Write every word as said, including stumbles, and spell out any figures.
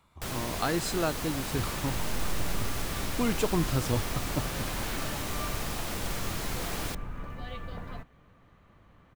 어, 아이스 라떼 주세요. 꿀 조금 타서.